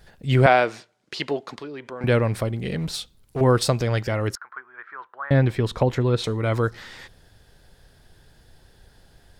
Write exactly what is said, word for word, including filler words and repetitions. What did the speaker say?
you have people completely burned out on fighting games or something like that, or it's completely, it feels bland, it feels cultureless or whatever.